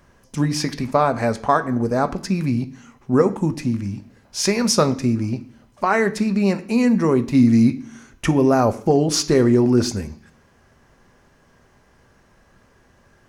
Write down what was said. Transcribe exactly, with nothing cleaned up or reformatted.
three sixty-five has partnered with Apple T V, Roku T V, Samsung T V, Fire T V, and Android T V to allow full stereo listening.